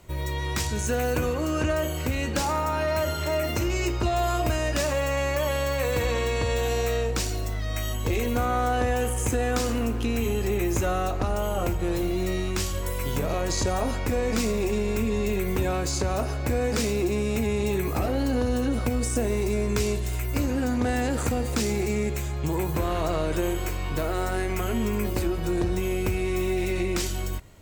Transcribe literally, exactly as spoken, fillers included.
जरूरत हिदायत है जी को मेरे, इनायत से उनकी रज़ा आ गई। या शाह करीम या शाह करीम अल हुसैनी इल्मे खफी मुबारक डायमंड जुबली।